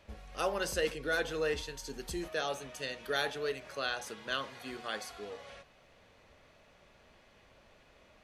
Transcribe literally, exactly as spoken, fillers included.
I want to say congratulations to the two thousand ten graduating class of Mountain View High School.